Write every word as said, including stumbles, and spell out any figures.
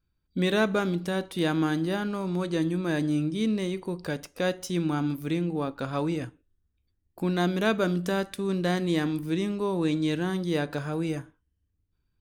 Miraba mitatu ya manjano moja nyuma ya nyingine iko katikati mwa mviringo wa kahawia. Kuna miraba mitatu ndani ya mviringo wenye rangi ya kahawia.